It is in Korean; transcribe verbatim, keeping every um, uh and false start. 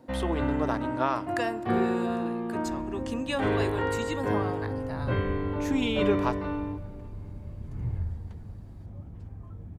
앞서고 있는 것 아닌가. 그러니까 그 그쵸. 그리고 김기현 후보가 이걸 뒤집은 상황은 아니다. 추이를 봤.